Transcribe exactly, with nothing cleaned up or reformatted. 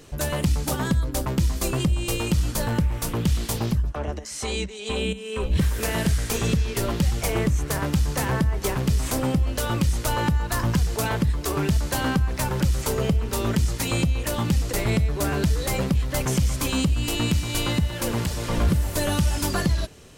Ahora decidí, me retiro de esta batalla. Fundo mi espada, aguanto la daga profundo. Respiro, me entrego a la ley de existir. Pero ahora no vale